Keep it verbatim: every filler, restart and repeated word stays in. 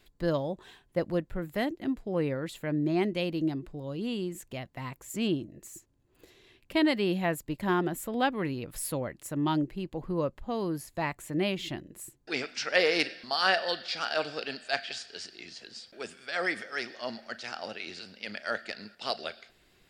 bill that would prevent employers from mandating employees get vaccines. Kennedy has become a celebrity of sorts among people who oppose vaccinations. We have traded mild childhood infectious diseases with very, very low mortalities in the American public